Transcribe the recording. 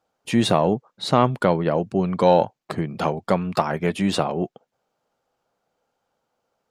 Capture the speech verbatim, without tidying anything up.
豬手，三嚿有半個拳頭咁大嘅豬手